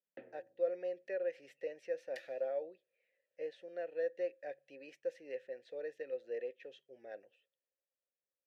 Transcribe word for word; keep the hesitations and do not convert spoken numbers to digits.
Actualmente Resistencia Saharaui es una red de activistas y defensores de los derechos humanos.